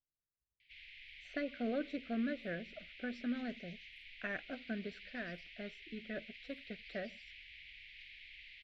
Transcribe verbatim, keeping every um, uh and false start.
Psychological measures of personality are often described as either objective tests